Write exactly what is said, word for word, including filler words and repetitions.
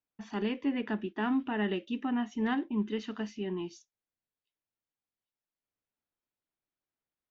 brazalete de capitán para el equipo nacional en tres ocasiones.